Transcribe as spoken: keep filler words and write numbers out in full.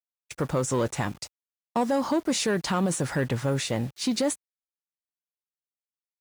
proposal attempt. Although Hope assured Thomas of her devotion, she just